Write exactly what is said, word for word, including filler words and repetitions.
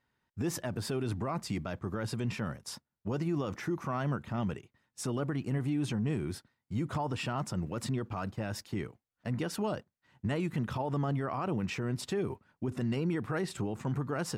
This episode is brought to you by Progressive Insurance. Whether you love true crime or comedy, celebrity interviews or news, you call the shots on what's in your podcast queue. And guess what? Now you can call them on your auto insurance too with the Name Your Price tool from Progressive.